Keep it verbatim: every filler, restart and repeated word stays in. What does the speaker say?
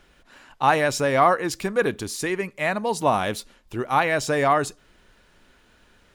I S A R is committed to saving animals' lives through I S A R's